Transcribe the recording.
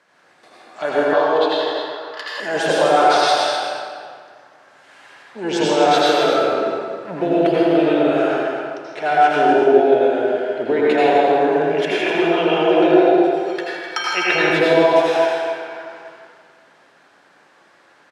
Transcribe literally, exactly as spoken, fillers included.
I've evolved. There's the last, there's the last uh, bolt holding the capsule holding the, the brake caliper. Just get the one on the wheel. It comes off.